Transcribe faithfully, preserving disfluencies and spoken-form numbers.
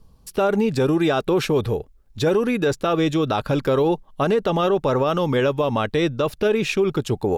સ્તરની જરૂરિયાતો શોધો, જરૂરી દસ્તાવેજો દાખલ કરો અને તમારો પરવાનો મેળવવા માટે દફતરી શુલ્ક ચૂકવો.